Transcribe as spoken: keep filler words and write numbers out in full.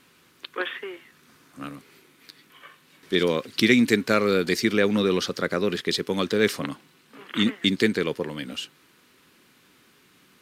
Pues sí. Claro. Pero, ¿quiere intentar decirle a uno de los atracadores que se ponga el teléfono? Sí. Inténtelo, por lo menos.